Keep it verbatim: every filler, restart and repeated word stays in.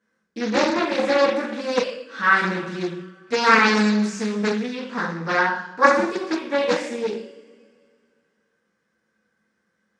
event manager ꯑꯗꯨꯒꯤ ꯍꯥꯟꯅꯒꯤ ꯀ꯭ꯂꯥꯏꯟꯠꯁꯤꯡꯗꯒꯤ ꯐꯪꯕ ꯄꯣꯖꯤꯇꯤꯚ ꯐꯤꯗꯕꯦꯛ ꯑꯁꯤ